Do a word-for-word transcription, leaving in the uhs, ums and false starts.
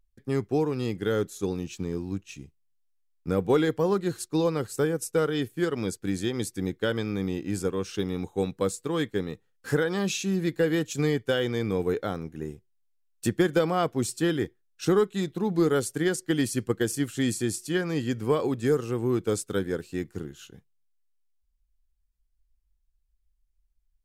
В летнюю пору не играют солнечные лучи. На более пологих склонах стоят старые фермы с приземистыми каменными и заросшими мхом постройками, хранящие вековечные тайны Новой Англии. Теперь дома опустели, широкие трубы растрескались, и покосившиеся стены едва удерживают островерхие крыши.